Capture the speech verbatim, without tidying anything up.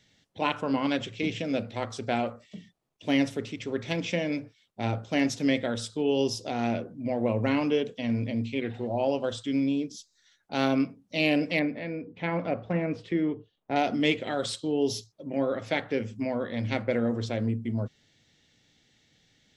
platform on education that talks about plans for teacher retention, uh, plans to make our schools uh, more well-rounded and, and cater to all of our student needs, um, and, and, and count, uh, plans to uh, make our schools more effective, more and have better oversight, and be more